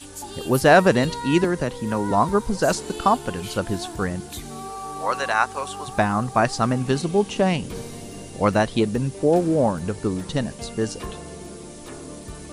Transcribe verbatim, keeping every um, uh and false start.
It was evident either that he no longer possessed the confidence of his friend, or that Athos was bound by some invisible chain, or that he had been forewarned of the lieutenant's visit.